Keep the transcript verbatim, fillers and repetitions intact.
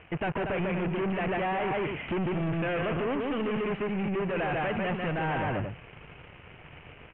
Est accompagné de Kim Lacaille, qui nous retrouve sur les festivités de la fête nationale.